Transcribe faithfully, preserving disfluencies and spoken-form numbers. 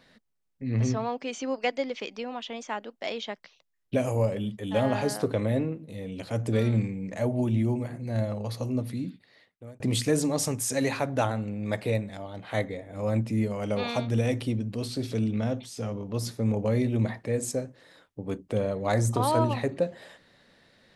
بس هما مهم. ممكن يسيبوا بجد اللي في ايديهم عشان يساعدوك بأي شكل. لا، هو ال- ف اللي انا لاحظته كمان، يعني اللي خدت بالي مم. من اول يوم احنا وصلنا فيه، لو انت مش لازم اصلا تسألي حد عن مكان او عن حاجة، او انت لو حد مم. لقاكي بتبصي في المابس او بتبصي في الموبايل ومحتاسة وبت... وعايزة توصلي اه. لحتة،